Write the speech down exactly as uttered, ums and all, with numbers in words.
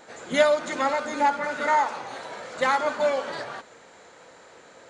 ये हूँ भल दिन आपणकर जे आमको